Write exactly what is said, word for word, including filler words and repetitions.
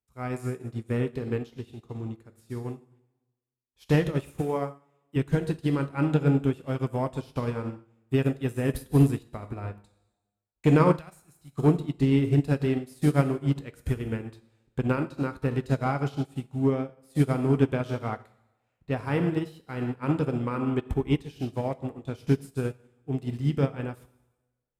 Reise in die Welt der menschlichen Kommunikation. Stellt euch vor, ihr könntet jemand anderen durch eure Worte steuern, während ihr selbst unsichtbar bleibt. Genau das ist die Grundidee hinter dem Cyranoid-Experiment, benannt nach der literarischen Figur Cyrano de Bergerac, der heimlich einen anderen Mann mit poetischen Worten unterstützte, um die Liebe einer,